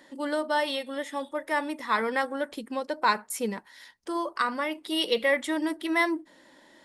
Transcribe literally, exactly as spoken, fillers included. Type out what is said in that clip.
গুলো বা এগুলো সম্পর্কে আমি ধারণাগুলো ঠিক মতো পাচ্ছি না। তো আমার কি এটার জন্য কি ম্যাম